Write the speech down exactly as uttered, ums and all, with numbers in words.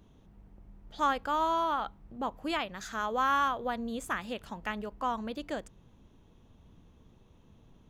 พลอยก็บอกผู้ใหญ่นะคะว่าวันนี้สาเหตุของการยกกองไม่ได้เกิด